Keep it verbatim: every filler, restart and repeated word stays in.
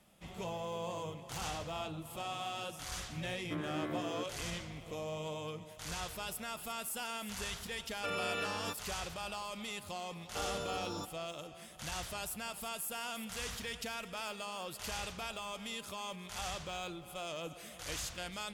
کن ابوالفضل نینواییم کن. نفس نفسم ذکر کربلاست، کربلا میخوام ابوالفضل. نفس نفسم ذکر کربلاست، کربلا میخوام ابوالفضل. عشق من